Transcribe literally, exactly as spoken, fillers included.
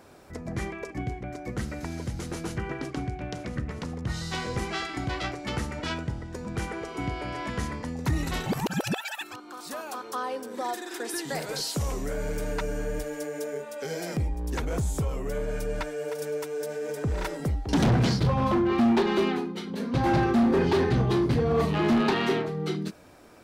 I love Chris Rich.